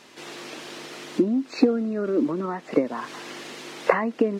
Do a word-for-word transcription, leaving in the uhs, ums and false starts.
認知症による物忘れは体験